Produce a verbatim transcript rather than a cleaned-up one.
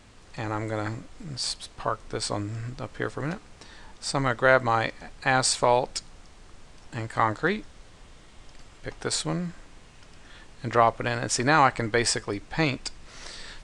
and I'm gonna park this on up here for a minute. So I'm gonna grab my asphalt and concrete, pick this one and drop it in, and see now I can basically paint